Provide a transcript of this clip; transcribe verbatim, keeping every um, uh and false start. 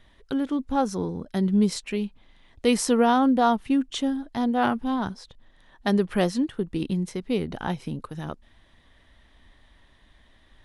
A little puzzle and mystery. They surround our future and our past, and the present would be insipid, I think, without